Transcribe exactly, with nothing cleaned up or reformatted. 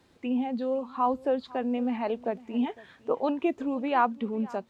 हैं जो house search करने में हेल्प करती हैं, तो उनके थ्रू भी आप ढूंढ सकते हैं।